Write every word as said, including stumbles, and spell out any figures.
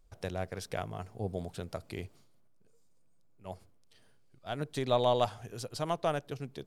lähteä lääkärissä käymään uupumuksen takia. No, hyvä nyt sillä lailla. Sanotaan, että jos nyt